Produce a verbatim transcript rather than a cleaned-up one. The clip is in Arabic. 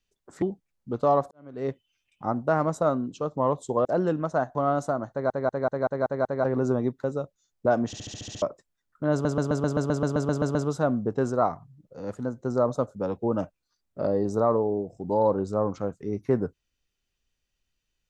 في بتعرف تعمل ايه، عندها مثلا شويه مهارات صغيره تقلل مثلا، انا مثلا محتاج محتاج محتاج محتاج محتاج محتاج لازم اجيب كذا، لا مش وقتي. في ناس مثلا بتزرع، في ناس بتزرع مثلا في بلكونه، يزرع له خضار، يزرع له مش عارف ايه كده.